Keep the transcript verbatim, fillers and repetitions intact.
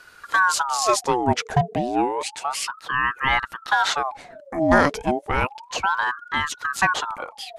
This system, which could be used to secure gratification, are not, in fact, treated as consumption goods.